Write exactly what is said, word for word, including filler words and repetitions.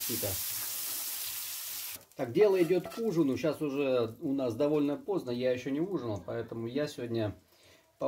Это. Так, дело идет к ужину. Сейчас уже у нас довольно поздно, я еще не ужинал, поэтому я сегодня